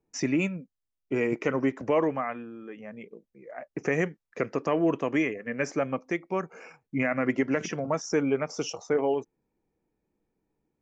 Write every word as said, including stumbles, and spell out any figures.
الممثلين كانوا بيكبروا مع ال... يعني فاهم، كان تطور طبيعي. يعني الناس لما بتكبر يعني ما بيجيبلكش ممثل لنفس الشخصية وهو